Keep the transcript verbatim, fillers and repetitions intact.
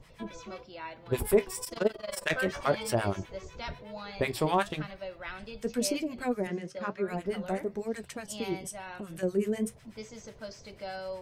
smoky-eyed one. The fixed so the second art sound. The step one Thanks for watching. Kind of a rounded the preceding program is copyrighted by the Board of Trustees and, um, of the Leland. This is supposed to go